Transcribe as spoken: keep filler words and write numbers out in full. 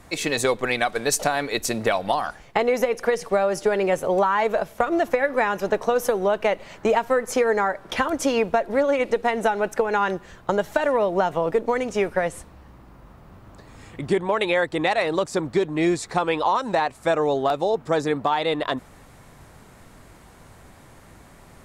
Is opening up, and this time it's in Del Mar. And News eight's Chris Groh is joining us live from the fairgrounds with a closer look at the efforts here in our county, but really it depends on what's going on on the federal level. Good morning to you, Chris. Good morning, Eric and Netta. And look, some good news coming on that federal level. President Biden